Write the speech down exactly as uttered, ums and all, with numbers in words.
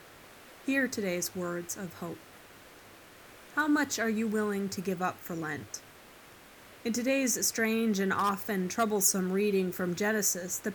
Hear today's words of hope. How much are you willing to give up for Lent? In today's strange and often troublesome reading from Genesis, the